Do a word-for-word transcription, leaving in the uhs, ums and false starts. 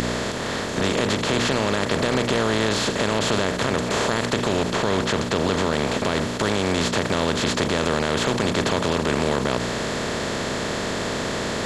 the educational and academic areas, and also that kind of practical approach of delivering by bringing these technologies together. And I was hoping you could talk a little bit more about